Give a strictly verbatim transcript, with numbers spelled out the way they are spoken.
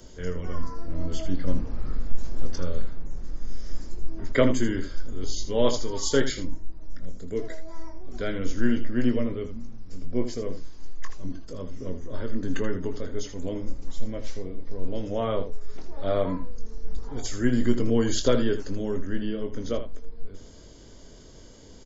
Here, what I'm, I'm going to speak on. But, uh, we've come to this last little section of the book of Daniel. It's really, really one of the, the books that I've, I'm, I've, I've, I haven't enjoyed a book like this for long, so much for for a long while. Um, it's really good. The more you study it, the more it really opens up.